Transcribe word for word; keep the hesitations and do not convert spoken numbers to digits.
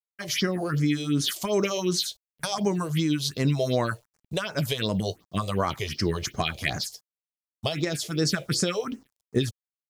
live show reviews, photos, album reviews, and more, not available on the Rock is George podcast. My guest for this episode is